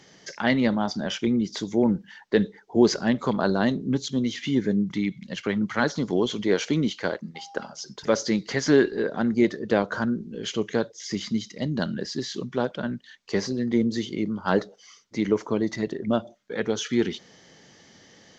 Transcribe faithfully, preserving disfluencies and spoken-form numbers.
einigermaßen erschwinglich zu wohnen. Denn hohes Einkommen allein nützt mir nicht viel, wenn die entsprechenden Preisniveaus und die Erschwinglichkeiten nicht da sind. Was den Kessel äh, angeht, da kann Stuttgart sich nicht ändern. Es ist und bleibt ein Kessel, in dem sich eben halt die Luftqualität immer etwas schwierig